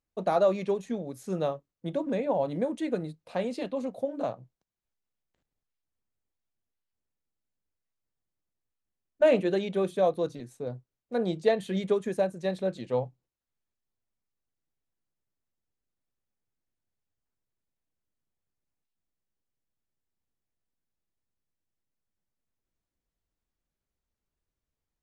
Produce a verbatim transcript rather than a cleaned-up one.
达到一周去五次呢？你都没有，你没有这个，你弹一线都是空的。那你觉得一周需要做几次？那你坚持一周去三次，坚持了几周？